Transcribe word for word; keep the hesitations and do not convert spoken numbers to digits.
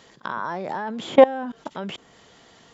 I I'm sure I'm